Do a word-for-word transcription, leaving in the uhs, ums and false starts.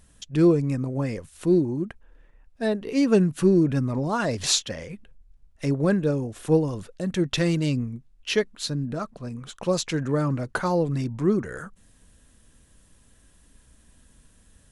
doing in the way of food, and even food in the live state, a window full of entertaining chicks and ducklings clustered round a colony brooder,